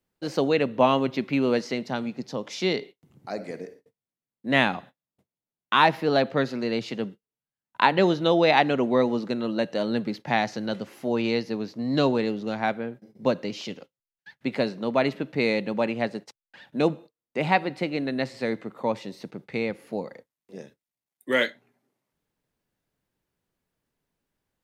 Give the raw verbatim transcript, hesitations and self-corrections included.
It's a way to bond with your people, but at the same time, you could talk shit. I get it. Now, I feel like personally they should have... I There was no way I know the world was going to let the Olympics pass another four years. There was no way it was going to happen, but they should have. Because nobody's prepared. Nobody has a... T- no, they haven't taken the necessary precautions to prepare for it. Yeah. Right.